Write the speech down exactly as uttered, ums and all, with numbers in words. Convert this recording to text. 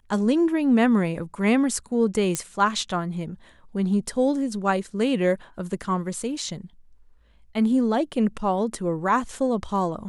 A lingering memory of grammar school days flashed on him when he told his wife later of the conversation, and he likened Paul to a wrathful Apollo.